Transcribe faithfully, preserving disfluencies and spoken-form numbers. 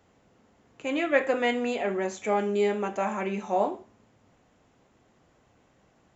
can you recommend me a restaurant near Matahari Hall